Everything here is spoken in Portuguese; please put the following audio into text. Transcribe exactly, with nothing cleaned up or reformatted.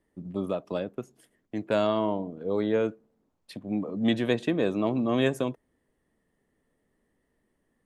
dos atletas. Então, eu ia, tipo, me divertir mesmo. Não, não ia ser um